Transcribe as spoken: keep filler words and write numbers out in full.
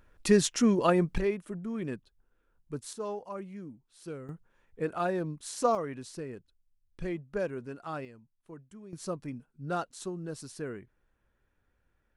'Tis true I am paid for doing it, but so are you, sir, and I am sorry to say it, paid better than I am for doing something not so necessary.